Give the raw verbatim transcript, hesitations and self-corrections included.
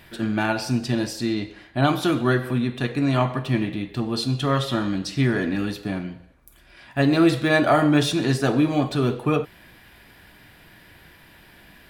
in Madison, Tennessee, and I'm so grateful you've taken the opportunity to listen to our sermons here at Neely's Bend. At Neely's Bend, our mission is that we want to equip